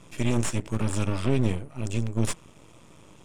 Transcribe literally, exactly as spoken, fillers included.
Конференции по разоружению один год